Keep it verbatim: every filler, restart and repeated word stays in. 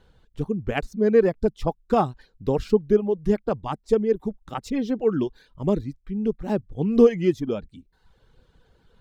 যখন ব্যাটসম্যানের একটা ছক্কা দর্শকদের মধ্যে একটা বাচ্চা মেয়ের খুব কাছে এসে পড়ল, আমার হৃৎপিণ্ড প্রায় বন্ধ হয়ে গিয়েছিল আর কি।